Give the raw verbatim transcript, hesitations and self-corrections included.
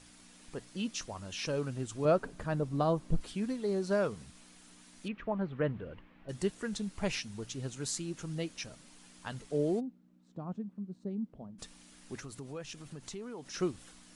But each one has shown in his work a kind of love peculiarly his own. Each one has rendered a different impression which he has received from nature, and all starting from the same point, which was the worship of material truth,